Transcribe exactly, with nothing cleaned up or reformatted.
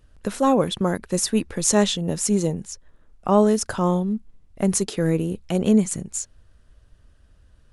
The flowers mark the sweet procession of seasons. All is calm and security and innocence.